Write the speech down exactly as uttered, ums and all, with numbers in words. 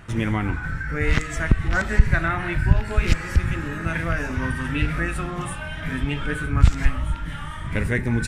Mi hermano. Pues antes ganaba muy poco y aquí estoy vendiendo arriba de los dos mil pesos, tres mil pesos más o menos. Perfecto, muchas